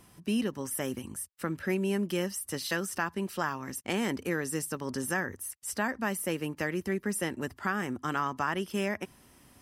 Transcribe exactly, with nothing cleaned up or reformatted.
Beatable savings, from premium gifts to show-stopping flowers and irresistible desserts. Start by saving thirty-three percent with Prime on all body care.